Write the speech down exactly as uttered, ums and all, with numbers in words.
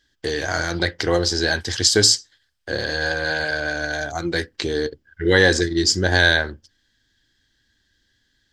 آه، عندك رواية مثلا زي أنتي خريستوس. آه، عندك آه، رواية زي اسمها